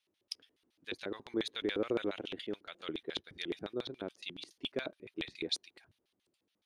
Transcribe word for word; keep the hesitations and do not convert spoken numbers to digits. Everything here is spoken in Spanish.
Destacó como historiador de la religión católica, especializándose en archivística eclesiástica.